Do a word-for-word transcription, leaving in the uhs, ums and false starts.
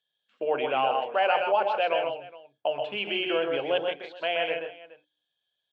forty dollars. Brad, I've watched that on, on T V during the Olympics, man, and